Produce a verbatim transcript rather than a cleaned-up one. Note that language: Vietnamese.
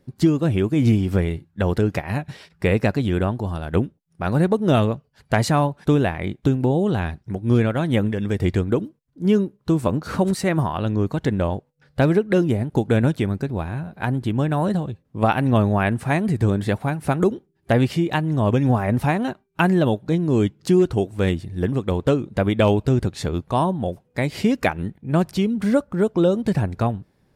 chưa có hiểu cái gì về đầu tư cả, kể cả cái dự đoán của họ là đúng. Bạn có thấy bất ngờ không? Tại sao tôi lại tuyên bố là một người nào đó nhận định về thị trường đúng, nhưng tôi vẫn không xem họ là người có trình độ? Tại vì rất đơn giản, cuộc đời nói chuyện bằng kết quả, anh chỉ mới nói thôi. Và anh ngồi ngoài anh phán thì thường anh sẽ phán phán đúng. Tại vì khi anh ngồi bên ngoài anh phán á, anh là một cái người chưa thuộc về lĩnh vực đầu tư. Tại vì đầu tư thực sự có một cái khía cạnh nó chiếm rất rất lớn tới thành công.